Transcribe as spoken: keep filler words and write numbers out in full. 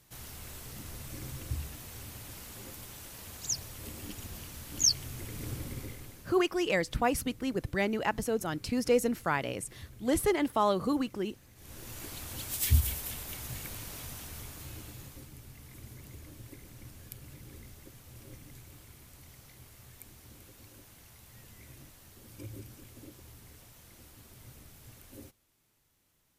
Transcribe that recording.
Who Weekly airs twice weekly with brand new episodes on Tuesdays and Fridays. Listen and follow Who Weekly.